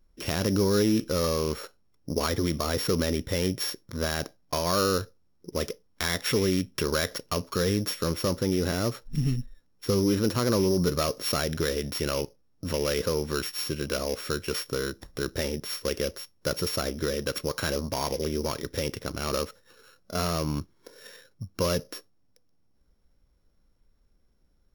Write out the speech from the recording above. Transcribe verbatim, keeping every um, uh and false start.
category of why do we buy so many paints that are like actually direct upgrades from something you have. Mm-hmm. So we've been talking a little bit about side grades, you know, Vallejo versus Citadel for just their, their paints. Like it's, that's a side grade. That's what kind of bottle you want your paint to come out of. Um, but